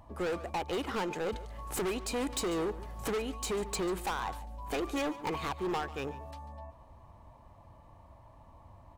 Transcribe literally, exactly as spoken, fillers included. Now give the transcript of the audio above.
group at eight hundred, three two two, three two two five. Thank you and happy marking.